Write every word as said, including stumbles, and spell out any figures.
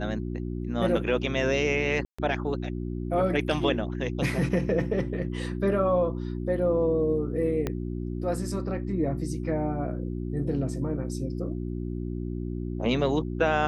honestamente. No, pero, no creo que me dé para jugar. No okay. soy tan bueno. pero, pero eh, tú haces otra actividad física entre la semana, ¿cierto? A mí me gusta